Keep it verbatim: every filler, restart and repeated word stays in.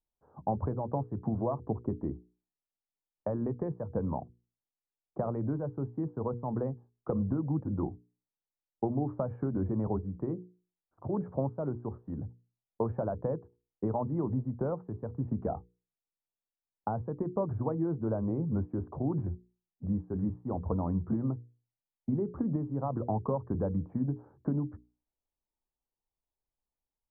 en présentant ses pouvoirs pour quêter. Elle l'était certainement, car les deux associés se ressemblaient comme deux gouttes d'eau. Au mot fâcheux de générosité, Scrooge fronça le sourcil, hocha la tête et rendit au visiteur ses certificats. « À cette époque joyeuse de l'année, monsieur Scrooge, dit celui-ci en prenant une plume, il est plus désirable encore que d'habitude que nous